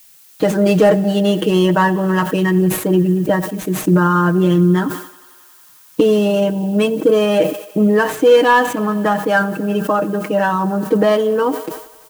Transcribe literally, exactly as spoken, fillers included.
Cioè sono dei giardini che valgono la pena di essere visitati se si va a Vienna. E mentre la sera siamo andate anche, mi ricordo che era molto bello,